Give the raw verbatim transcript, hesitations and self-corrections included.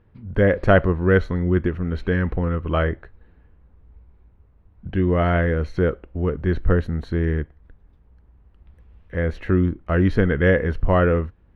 that type of wrestling with it from the standpoint of like, do I accept what this person said as truth? Are you saying that that is part of